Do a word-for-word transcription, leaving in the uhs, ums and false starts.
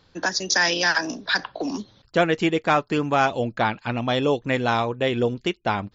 ตัดสินใจอย่างผัดกุมเจ้าหน้าที่ได้กล่าวเตือนว่าองค์การอนามัยโลกในลาวได้ลงติดตาม